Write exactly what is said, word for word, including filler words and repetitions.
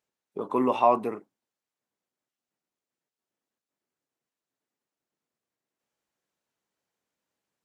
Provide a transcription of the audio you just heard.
يبقى كله حاضر.